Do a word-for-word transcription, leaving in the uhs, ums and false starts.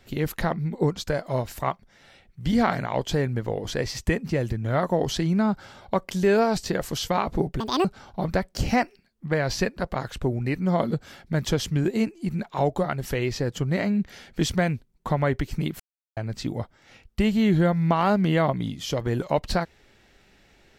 G F-kampen onsdag og frem. Vi har en aftale med vores assistent Hjalte Nørgaard senere, og glæder os til at få svar på blandt andet, om der kan være centerbacks på U nitten-holdet, man tør smide ind i den afgørende fase af turneringen, hvis man kommer i bekneb for alternativer. Det kan I høre meget mere om i såvel optakt